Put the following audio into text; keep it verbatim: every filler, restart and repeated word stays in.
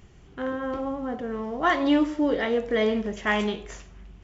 uh I don't know what new food are you planning to try next